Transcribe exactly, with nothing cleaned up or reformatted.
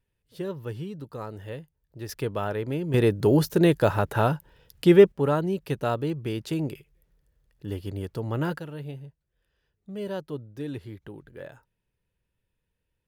यह वही दुकान है जिसके बारे में मेरे दोस्त ने कहा था कि वे पुरानी किताबें बेचेंगे, लेकिन ये तो मना कर रहे हैं। मेरा तो दिल ही टूट गया।